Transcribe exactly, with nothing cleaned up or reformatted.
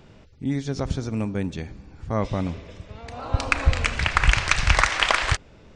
i że zawsze ze mną będzie. Chwała Panu.